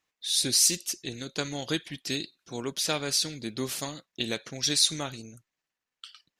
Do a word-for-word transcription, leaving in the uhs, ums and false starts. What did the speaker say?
Ce site est notamment réputé pour l'observation des dauphins et la plongée sous-marine.